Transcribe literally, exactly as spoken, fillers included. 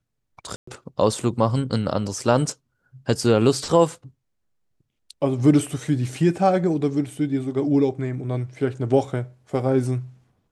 Ausflug machen in ein anderes Land. Hättest du da Lust drauf? Also würdest du für die vier Tage oder würdest du dir sogar Urlaub nehmen und dann vielleicht eine Woche verreisen?